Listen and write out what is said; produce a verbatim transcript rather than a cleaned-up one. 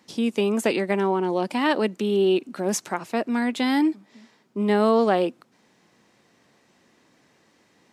key things that you're going to want to look at would be gross profit margin. Mm-hmm. No, like,